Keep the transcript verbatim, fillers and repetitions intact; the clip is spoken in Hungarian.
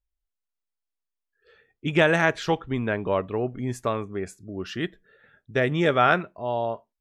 Igen, lehet sok minden gardrób, instance-based bullshit, de nyilván a